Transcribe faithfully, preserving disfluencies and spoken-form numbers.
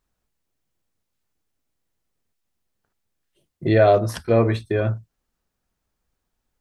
Ja, das glaube ich dir.